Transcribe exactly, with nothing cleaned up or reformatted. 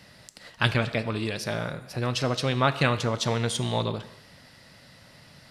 Anche perché, voglio dire, se, se non ce la facciamo in macchina non ce la facciamo in nessun modo.